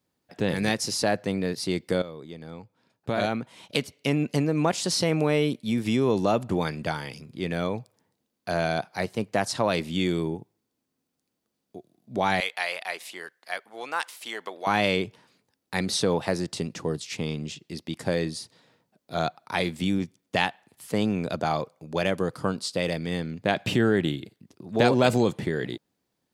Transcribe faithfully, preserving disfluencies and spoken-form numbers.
thing. And that's a sad thing to see it go, you know? But um, it's in, in the much the same way you view a loved one dying, you know? Uh, I think that's how I view why I, I fear, I, well, not fear, but why I'm so hesitant towards change is because uh, I view that thing about whatever current state I'm in. That purity, well, that level of purity.